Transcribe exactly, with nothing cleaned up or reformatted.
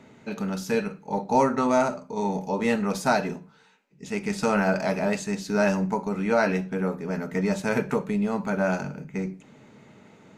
al conocer o Córdoba o, o bien Rosario. Sé que son a, a veces ciudades un poco rivales, pero que bueno, quería saber tu opinión para que